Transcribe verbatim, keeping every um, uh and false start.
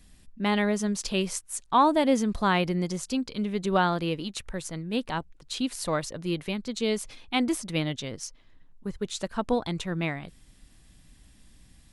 Mannerisms, tastes, all that is implied in the distinct individuality of each person make up the chief source of the advantages and disadvantages with which the couple enter marriage.